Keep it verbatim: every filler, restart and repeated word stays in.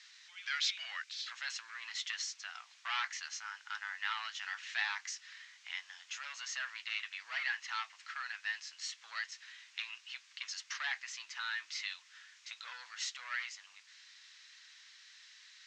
They're sports. Professor Marinas just uh, rocks us on, on our knowledge and our facts, and uh, drills us every day to be right on top of current events and sports, and he gives us practicing time to to go over stories, and we